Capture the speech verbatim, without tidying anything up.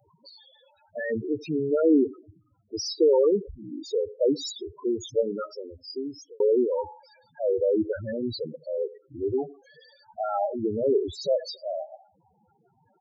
And if you know the story, you say based, of course, very much on a true story of how Abraham's and Alec Little, uh, you know it was set up.